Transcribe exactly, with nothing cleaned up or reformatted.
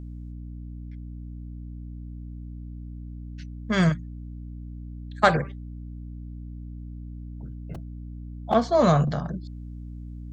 うん。春。あ、そうなんだ。